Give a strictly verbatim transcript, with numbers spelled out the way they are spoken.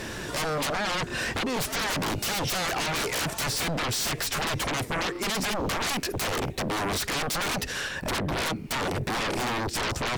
And uh, it is Friday, T G I F, December sixth, twenty twenty-four. It is a great day to be a Wisconsinite, and a great day to be in Southwest